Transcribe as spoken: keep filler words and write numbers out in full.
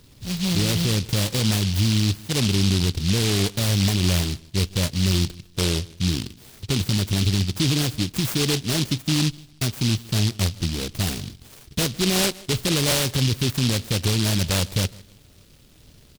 Mm-hmm. We also had uh, M I G from Burundi with Low and Moneylang with uh, Made for Me. Thank you so much once again for choosing us. We appreciate it. nine sixteen, absolute time of the year time. But, you know, there's still a lot of conversation that's uh, going on about uh,